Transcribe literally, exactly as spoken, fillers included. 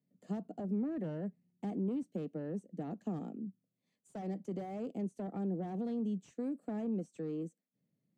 cup of murder at newspapers dot com. Sign up today and start unraveling the true crime mysteries